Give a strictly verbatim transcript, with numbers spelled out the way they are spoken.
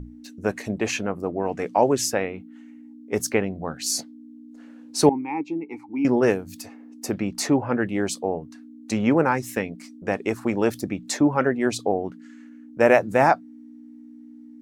the condition of the world, they always say it's getting worse. So imagine if we lived to be two hundred years old. Do you and I think that if we live to be two hundred years old, that at that